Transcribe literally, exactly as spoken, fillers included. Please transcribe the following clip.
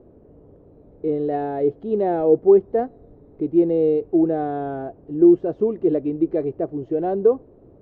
en la esquina opuesta, que tiene una luz azul, que es la que indica que está funcionando,